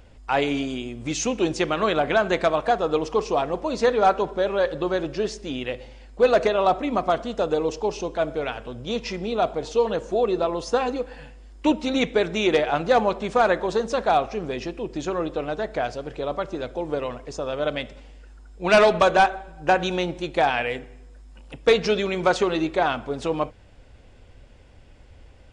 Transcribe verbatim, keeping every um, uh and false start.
Hai vissuto insieme a noi la grande cavalcata dello scorso anno, poi sei arrivato per dover gestire quella che era la prima partita dello scorso campionato, diecimila persone fuori dallo stadio, tutti lì per dire andiamo a tifare Cosenza Calcio, invece tutti sono ritornati a casa perché la partita col Verona è stata veramente una roba da, da dimenticare, peggio di un'invasione di campo, insomma.